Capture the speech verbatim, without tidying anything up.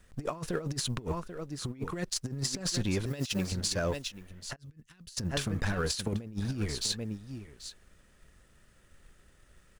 The author of this book author of this regrets the necessity of mentioning himself, has been absent from Paris for many years.